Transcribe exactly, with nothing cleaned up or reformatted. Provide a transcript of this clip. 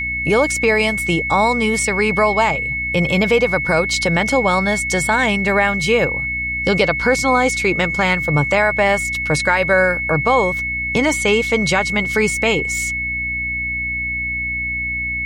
You'll experience the all-new Cerebral Way, an innovative approach to mental wellness designed around you. You'll get a personalized treatment plan from a therapist, prescriber, or both in a safe and judgment-free space.